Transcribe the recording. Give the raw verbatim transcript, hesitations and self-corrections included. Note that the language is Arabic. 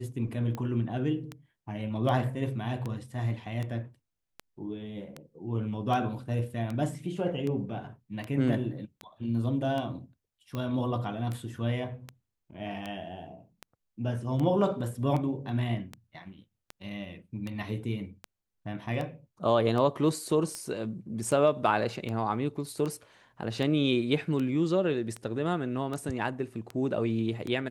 سيستم كامل كله من ابل، يعني الموضوع هيختلف معاك وهيسهل حياتك و... والموضوع يبقى مختلف فعلا. بس في شوية عيوب بقى، انك انت امم. ال- النظام ده شوية مغلق على نفسه شوية. آه بس هو مغلق بس برضه امان يعني، آه من ناحيتين. فاهم حاجة؟ اه يعني هو كلوز سورس بسبب علشان يعني هو عاملين كلوز سورس علشان ي- يحموا اليوزر اللي بيستخدمها من ان هو مثلا يعدل في الكود او ي- يعمل